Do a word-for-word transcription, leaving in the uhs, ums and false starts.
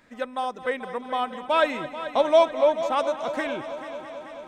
जन्नत पेंड ब्रह्मांड पाई अवलोक लोक सादत अखिल